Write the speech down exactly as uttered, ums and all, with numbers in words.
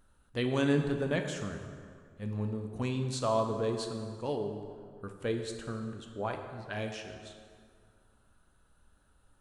They went into the next room, and when the queen saw the basin of gold, her face turned as white as ashes.